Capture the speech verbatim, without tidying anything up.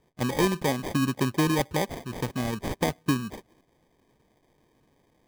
Aan de ene kant zie je de Concordiaplatz, dus zeg maar het startpunt